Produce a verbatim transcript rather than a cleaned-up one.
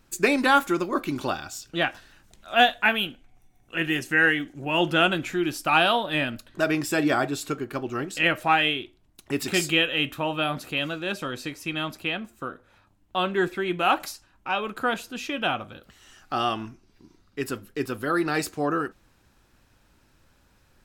It's named after the working class. Yeah. Uh, I mean, it is very well done and true to style. And that being said, yeah, I just took a couple drinks. If I it's could ex- get a twelve-ounce can of this or a sixteen-ounce can for under three bucks, I would crush the shit out of it. Um, it's a it's a very nice porter.